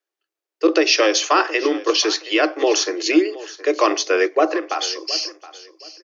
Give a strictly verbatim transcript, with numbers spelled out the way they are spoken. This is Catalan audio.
Tot això es fa en un procés guiat molt senzill que consta de quatre passos.